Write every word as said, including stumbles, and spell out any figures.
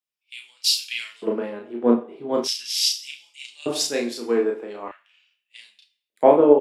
He wants to be our little man. He want he wants to he, he loves things the way that they are. And although